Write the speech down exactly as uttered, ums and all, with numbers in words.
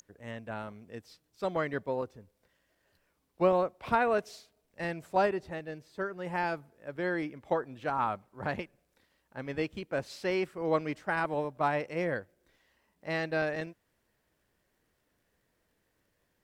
and um, it's somewhere in your bulletin. Well, pilots and flight attendants certainly have a very important job, right? I mean, they keep us safe when we travel by air. And uh, and